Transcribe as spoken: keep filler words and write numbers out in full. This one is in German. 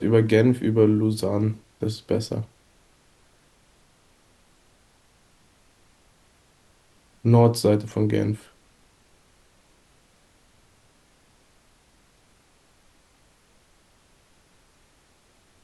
Über Genf, über Lausanne. Das ist besser. Nordseite von Genf.